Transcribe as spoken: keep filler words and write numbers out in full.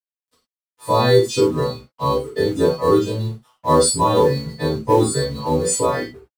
Five children of Indian origin are smiling and posing on the slide.